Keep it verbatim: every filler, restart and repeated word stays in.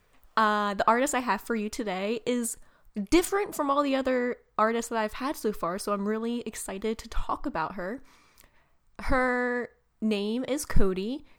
Uh, the artist I have for you today is different from all the other artists that I've had so far, so I'm really excited to talk about her. Her name is Cody.